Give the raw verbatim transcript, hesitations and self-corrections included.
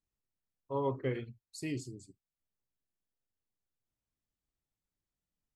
Ok, sí, sí, sí.